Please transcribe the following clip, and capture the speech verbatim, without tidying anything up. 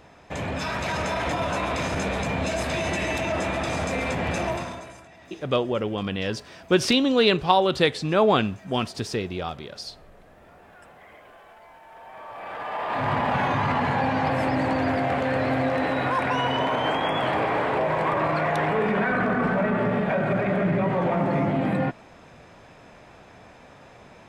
About what a woman is, but seemingly in politics, no one wants to say the obvious.